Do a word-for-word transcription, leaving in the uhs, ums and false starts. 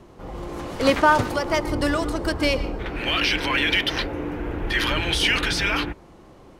L'épave doit être de l'autre côté. Moi, je ne vois rien du tout. T'es vraiment sûr que c'est là?